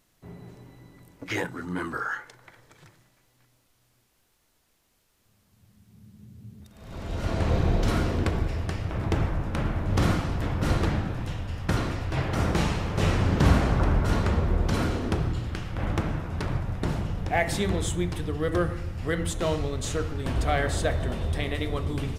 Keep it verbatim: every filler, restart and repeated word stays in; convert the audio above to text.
Can't remember. Axiom will sweep to the river. Brimstone will encircle the entire sector and detain anyone moving